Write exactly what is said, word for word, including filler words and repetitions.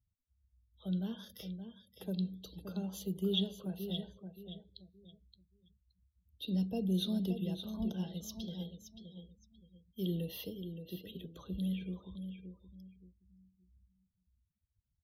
Remarque, remarque comme ton comme corps sait déjà quoi faire. Quoi faire. Tu n'as pas besoin de lui apprendre à respirer. respirer. Il le fait il le depuis fait, le premier jour. Premier jour.